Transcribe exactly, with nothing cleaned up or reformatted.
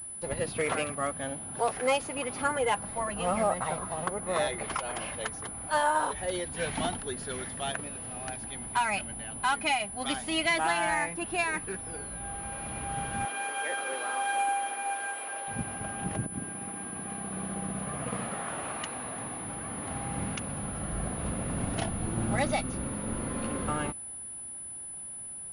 Of a history of being broken. Well, nice of you to tell me that before we get well, here, Mitchell. I thought it would work. Yeah, your time takes it. Oh. Hey, it's a monthly, so it's five minutes, and I'll ask him if he's All right. coming down. Okay, we'll Bye. see you guys Bye. later. Take care. Where is it? Fine.